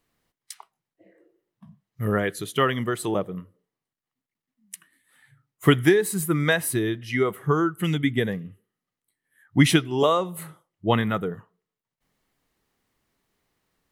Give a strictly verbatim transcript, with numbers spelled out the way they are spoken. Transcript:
All right, so starting in verse eleven. For this is the message you have heard from the beginning. We should love one another.